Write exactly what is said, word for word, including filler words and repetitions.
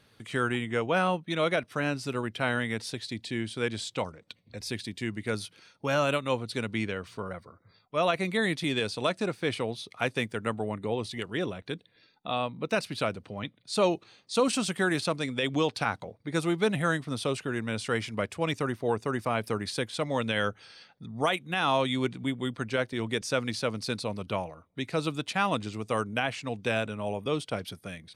security, and you go, well, you know, I got friends that are retiring at sixty-two, so they just start it at sixty-two because, well, I don't know if it's going to be there forever. Well, I can guarantee you this. Elected officials, I think their number one goal is to get reelected, um, but that's beside the point. So Social Security is something they will tackle because we've been hearing from the Social Security Administration by twenty thirty-four, thirty-five, thirty-six, somewhere in there. Right now, you would we, we project that you'll get seventy-seven cents on the dollar because of the challenges with our national debt and all of those types of things.